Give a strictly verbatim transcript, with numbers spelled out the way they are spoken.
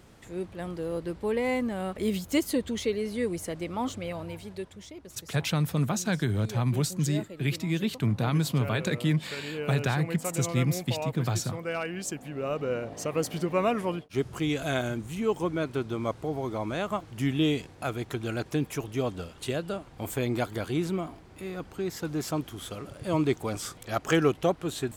Plein de, de pollen. Éviter de se toucher les yeux. Oui, ça démange, mais on évite de toucher. Das Plätschern von Wasser gehört haben, wussten sie, richtige Richtung. Da müssen wir weitergehen, weil da gibt es das lebenswichtige Wasser. J'ai pris un vieux remède de ma pauvre grand-mère, du lait avec de la teinture d'iode tiède. On fait un gargarisme. Et après, ça descend tout seul et on décoince. Et après, le top, c'est